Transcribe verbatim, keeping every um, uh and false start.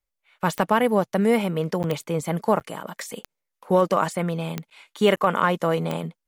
Vasta pari vuotta myöhemmin tunnistin sen korkealaksi, huoltoasemineen, kirkon aitoineen